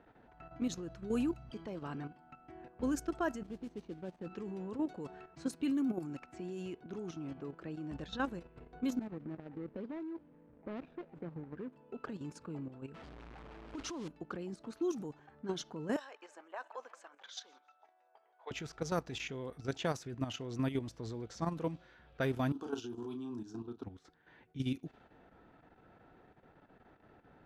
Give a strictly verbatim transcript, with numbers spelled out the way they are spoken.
між Литвою і Тайванем. У листопаді дві тисячі двадцять другого року суспільний мовник цієї дружньої до України держави, Міжнародне радіо Тайваню, вперше заговорив українською мовою. Очолив українську службу наш колега і земляк Олександр Шин. Хочу сказати, що за час від нашого знайомства з Олександром Тайвань пережив руйнівний землетрус. І